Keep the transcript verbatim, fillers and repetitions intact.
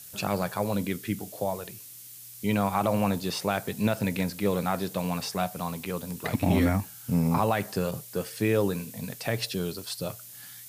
I was like, I want to give people quality. You know, I don't want to just slap it. Nothing against Gildan. I just don't want to slap it on a Gildan. Like, Come on here. now. Mm. I like the, the feel and, and the textures of stuff.